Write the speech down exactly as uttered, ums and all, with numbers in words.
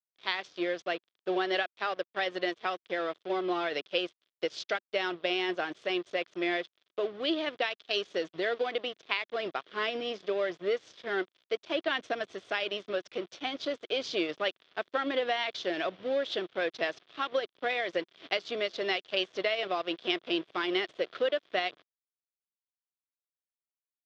past years, like the one that upheld the president's health care reform law, or the case that struck down bans on same-sex marriage. But we have got cases they're going to be tackling behind these doors this term that take on some of society's most contentious issues, like affirmative action, abortion protests, public prayers, and as you mentioned, that case today involving campaign finance that could affect